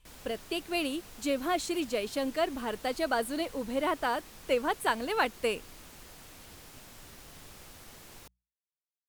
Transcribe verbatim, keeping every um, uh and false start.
प्रत्येक वेळी जेव्हा श्री. जयशंकर भारताच्या बाजूने उभे राहतात तेव्हा चांगले वाटते.